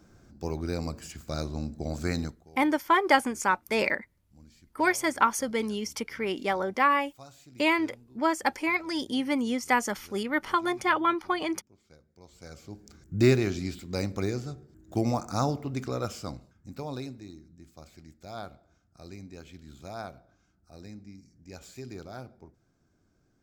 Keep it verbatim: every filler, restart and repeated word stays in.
And the fun doesn't stop there. Gorse has also been used to create yellow dye, and was apparently even used as a flea repellent at one point in time. De registro da empresa com a autodeclaração. Então, além de, de facilitar, além de agilizar, além de, de acelerar.